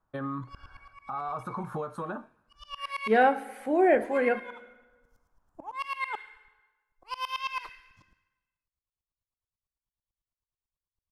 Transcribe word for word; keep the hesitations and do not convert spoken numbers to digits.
Ähm, äh, aus der Komfortzone? Ja, voll, voll. Ja,